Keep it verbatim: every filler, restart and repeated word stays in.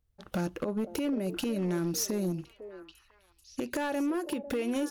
pat obi timme ki i nam cen i kare ma kipenye